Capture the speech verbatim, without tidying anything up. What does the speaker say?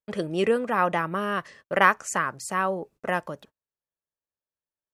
ถึงมีเรื่องราวดราม่ารักสามเศร้าปรากฏ